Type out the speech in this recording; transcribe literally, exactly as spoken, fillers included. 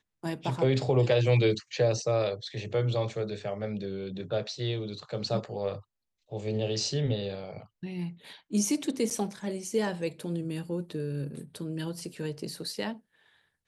Ouais, J'ai par pas eu rapport. trop l'occasion de toucher à ça euh, parce que j'ai pas besoin, tu vois, de faire même de, de papier ou de trucs comme ça pour, euh, pour venir ici. Mais euh, Ouais. Ici, tout est centralisé avec ton numéro de, ton numéro de sécurité sociale.